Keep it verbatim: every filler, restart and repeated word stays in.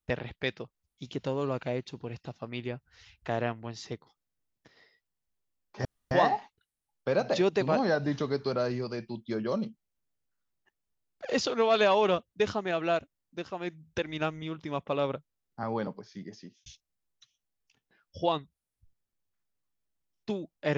te respeto y que todo lo que ha hecho por esta familia caerá en buen seco. ¿Qué? Juan, espérate, yo te tú no habías dicho que tú eras hijo de tu tío Johnny. Eso no vale ahora. Déjame hablar. Déjame terminar mis últimas palabras. Ah, bueno, pues sí que sí. Juan, tú eres